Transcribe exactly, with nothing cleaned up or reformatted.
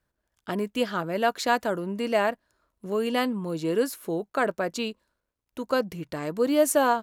आनी ती हांवें लक्षांत हाडून दिल्यार वयल्यान म्हजेरच फोग काडपाची तुका धिटाय बरी आसा.